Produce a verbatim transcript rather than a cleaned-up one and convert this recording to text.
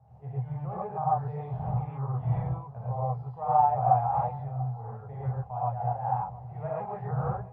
If you enjoyed the conversation, leave a review as well as subscribe via iTunes or your favorite podcast app. If you like what you heard,